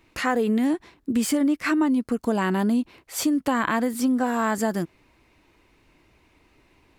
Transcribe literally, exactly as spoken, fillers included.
थारैनो बिसोरनि खामानिफोरखौ लानानै सिन्था आरो जिंगा जादों।